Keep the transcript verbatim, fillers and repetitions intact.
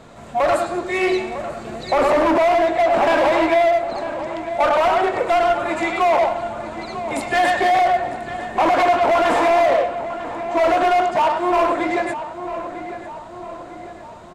मनुस्मृति और समुदाय लेकर खड़े रहेंगे और माननीय प्रधानमंत्री जी को इस देश के अलग अलग कोने से जो अलग अलग जातियों और रिलीजन